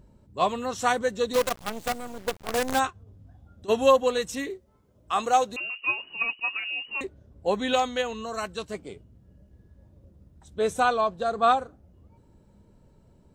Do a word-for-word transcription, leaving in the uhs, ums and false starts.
governor সাহেবের যদি ওটা ফাংশনের মধ্যে পড়েন না, তবুও বলেছি আমরাও অবিলম্বে অন্য রাজ্য থেকে স্পেশাল অবজারভার